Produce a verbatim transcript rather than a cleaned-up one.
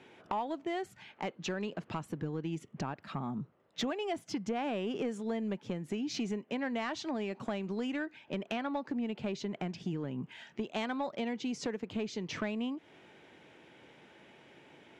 All of this at journey of possibilities dot com. Joining us today is Lynn McKenzie. She's an internationally acclaimed leader in animal communication and healing. The Animal Energy Certification Training